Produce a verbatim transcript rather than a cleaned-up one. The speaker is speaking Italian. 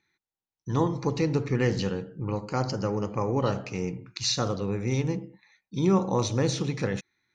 Non potendo più leggere, bloccata da una paura che chissà da dove viene, io ho smesso di crescere.